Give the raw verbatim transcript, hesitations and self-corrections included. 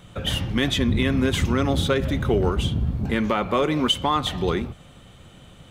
mentioned in this rental safety course, and by boating responsibly,